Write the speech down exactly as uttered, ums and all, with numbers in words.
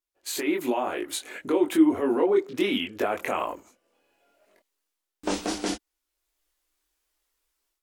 Save lives. Go to heroic deed dot com.